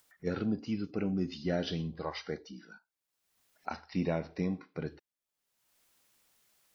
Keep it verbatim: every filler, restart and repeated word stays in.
é remetido para uma viagem introspectiva. Há que tirar tempo para